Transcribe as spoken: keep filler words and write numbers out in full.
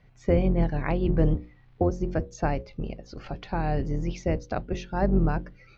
Zähne reiben, oh, sie verzeiht mir, so fatal sie sich selbst auch beschreiben mag,